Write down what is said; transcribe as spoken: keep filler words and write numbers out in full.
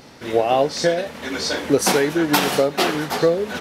Wildcat, LeSabre, rear bumper, rear chrome.